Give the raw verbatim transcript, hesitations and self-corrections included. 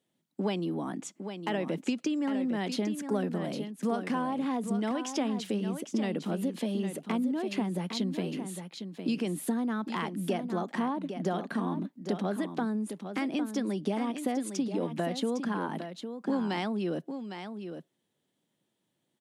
when you want. When you At want. over fifty million over merchants fifty million globally. Merchants Blockcard has Blockcard no exchange has fees, no, exchange no deposit fees, fees no and no fees, transaction and fees. No transaction fees. You can sign up you at get blockcard dot com, deposit funds, deposit and instantly get and access instantly to, get your, access virtual to your virtual card. We'll mail you a... We'll mail you a